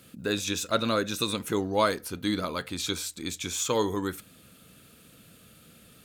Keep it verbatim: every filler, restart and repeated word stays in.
there's just, I don't know, it just doesn't feel right to do that. Like, it's just, it's just so horrific.